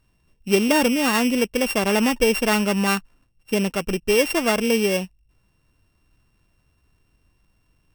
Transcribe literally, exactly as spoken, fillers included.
எல்லாருமே ஆங்கிலத்துல சரளமா பேசுறாங்கம்மா. எனக்கு அப்படி பேச வரலையே.